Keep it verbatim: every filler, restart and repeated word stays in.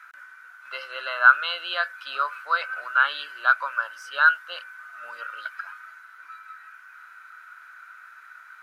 Desde la Edad Media, Quío fue una isla comerciante muy rica.